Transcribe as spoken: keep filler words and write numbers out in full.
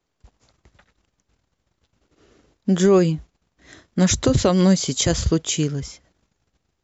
джой на что со мной сейчас случилось